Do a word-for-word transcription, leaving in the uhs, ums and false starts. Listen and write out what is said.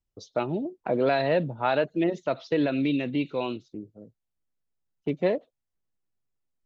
पूछता हूँ। अगला है, भारत में सबसे लंबी नदी कौन सी है? ठीक है।